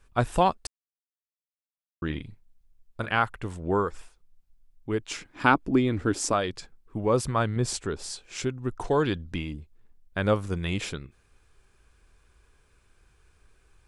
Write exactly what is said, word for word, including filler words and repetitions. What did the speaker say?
I thought an act of worth, which haply in her sight, who was my mistress, should recorded be, and of the nation.